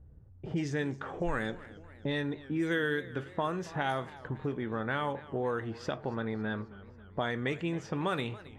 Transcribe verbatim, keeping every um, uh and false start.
he's in Corinth, and either the funds have completely run out or he's supplementing them by making some money